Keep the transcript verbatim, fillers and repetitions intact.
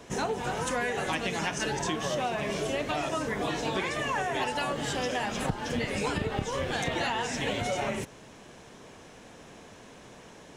Oh, that's right. I think I have to do two for show. Do you know about the Hungry one? The biggest one. I had a dance show there. Yeah.